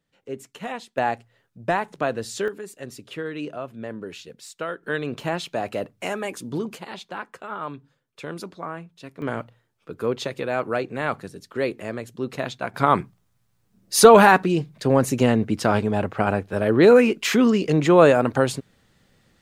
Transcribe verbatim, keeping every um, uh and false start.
It's cashback backed by the service and security of membership. Start earning cashback at Amex Blue Cash dot com. Terms apply. Check them out. But go check it out right now because it's great. Amex Blue Cash dot com. So happy to once again be talking about a product that I really, truly enjoy on a personal